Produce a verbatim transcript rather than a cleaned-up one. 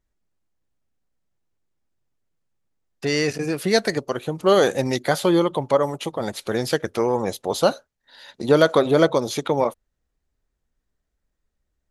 Sí, sí, sí. Fíjate que, por ejemplo, en mi caso yo lo comparo mucho con la experiencia que tuvo mi esposa. Yo la, con- yo la conocí como